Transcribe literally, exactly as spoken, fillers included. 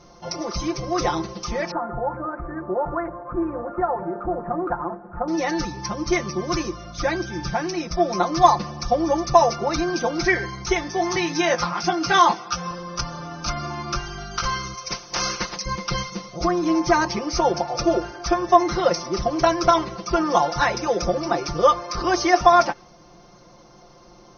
不习抚养，学唱国歌，吃国徽，义务教育促成长，成年里程见独立，选举权利不能忘，从容报国英雄志，建功立业打胜仗。婚姻家庭受保护，春风贺喜同担当，尊老爱幼弘美德，和谐发展。